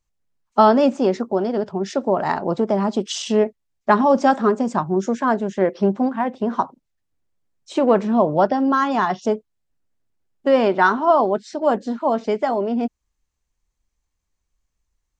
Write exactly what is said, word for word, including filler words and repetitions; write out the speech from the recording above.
呃，那次也是国内的一个同事过来，我就带他去吃，然后焦糖在小红书上就是评分还是挺好的。去过之后，我的妈呀，谁对？然后我吃过之后，谁在我面前